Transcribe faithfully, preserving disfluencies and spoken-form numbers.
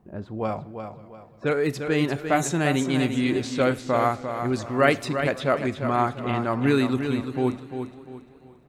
as well. So it's been a fascinating interview so far. It was great to catch up with Mark, and I'm really looking forward